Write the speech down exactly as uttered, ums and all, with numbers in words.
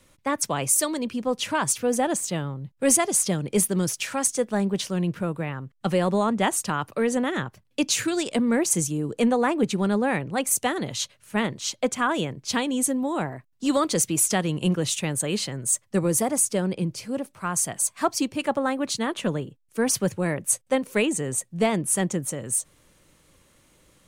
That's why so many people trust Rosetta Stone. Rosetta Stone is the most trusted language learning program, available on desktop or as an app. It truly immerses you in the language you want to learn, like Spanish, French, Italian, Chinese, and more. You won't just be studying English translations. The Rosetta Stone intuitive process helps you pick up a language naturally, first with words, then phrases, then sentences.